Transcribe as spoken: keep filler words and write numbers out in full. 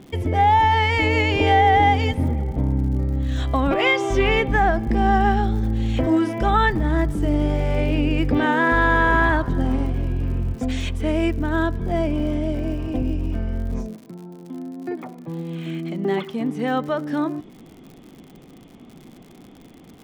space? Or is she the girl who's gonna take my place, take my place? And I can't help but come